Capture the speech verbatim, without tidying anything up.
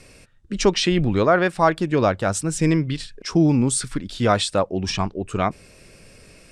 Birçok şeyi buluyorlar ve fark ediyorlar ki aslında senin bir çoğunluğu sıfır iki yaşta oluşan, oturan